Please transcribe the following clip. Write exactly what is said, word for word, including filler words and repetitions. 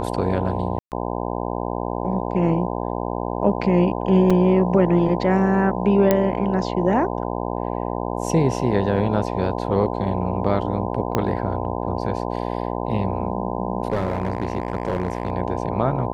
custodia a la niña. Ok, ok. Eh, bueno, ¿y ella vive en la ciudad? Sí, sí, ella vive en la ciudad, solo que en un barrio un poco lejano, entonces em, su mamá nos visita todos los fines de semana,